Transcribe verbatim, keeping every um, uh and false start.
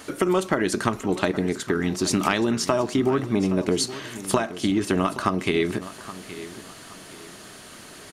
For the most part, it's a comfortable typing experience. It's an island-style keyboard, meaning that there's flat keys, they're not concave.